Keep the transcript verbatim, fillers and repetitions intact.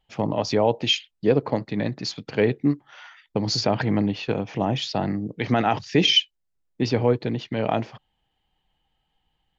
von asiatisch, jeder Kontinent ist vertreten. Da muss es auch immer nicht äh, Fleisch sein. Ich meine, auch Fisch ist ja heute nicht mehr einfach